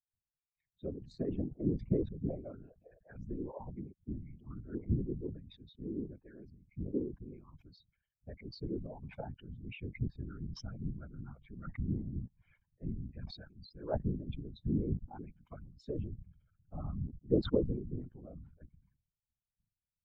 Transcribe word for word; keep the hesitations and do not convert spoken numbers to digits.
So the decision in this case was made on, as they will all be made, on a very individual basis, meaning that there is a committee within the office that considers all the factors we should consider in deciding whether or not to recommend a death sentence. The recommendation goes to me. I make the final decision. Um, this was an example of